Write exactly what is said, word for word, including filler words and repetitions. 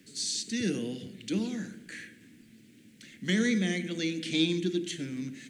still dark. Mary Magdalene came to the tomb